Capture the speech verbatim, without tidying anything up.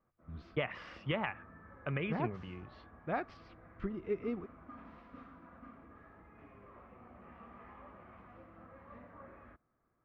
Yes, yeah, amazing that's, reviews. That's pretty. It, it,